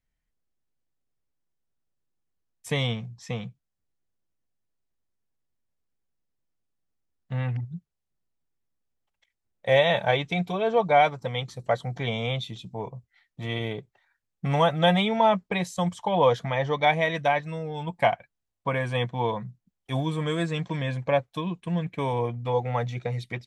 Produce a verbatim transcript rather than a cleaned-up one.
Sim, sim. Uhum. É, aí tem toda a jogada também que você faz com o cliente, tipo, de não é, não é nenhuma pressão psicológica, mas é jogar a realidade no, no cara. Por exemplo, eu uso o meu exemplo mesmo para todo, todo mundo que eu dou alguma dica a respeito